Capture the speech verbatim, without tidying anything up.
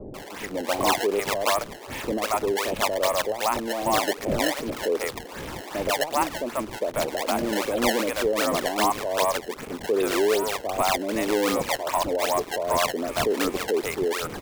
We're not the cable product. We're not the way help about our black model cable. Now the black is something special. That means you're only going to appear on a line product that's considered world class in any room of cosmological products, and that's certainly the case here.